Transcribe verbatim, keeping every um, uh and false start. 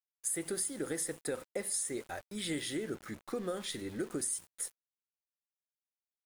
C'est aussi le récepteur F C à I G G le plus commun chez les leucocytes.